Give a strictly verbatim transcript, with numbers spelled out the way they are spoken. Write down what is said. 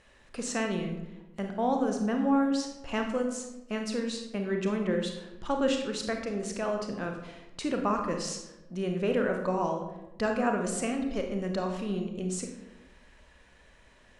Cassanian, and all those memoirs, pamphlets, answers, and rejoinders published respecting the skeleton of Teutobochus, the invader of Gaul, dug out of a sand pit in the Dauphiné in